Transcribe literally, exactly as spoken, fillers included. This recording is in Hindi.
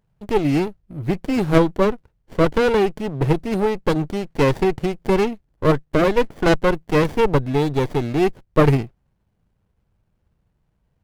के लिए विकी हाउ पर शौचालय की बहती हुई टंकी कैसे ठीक करें और टॉयलेट फ्लैपर कैसे बदलें जैसे लेख पढ़ें।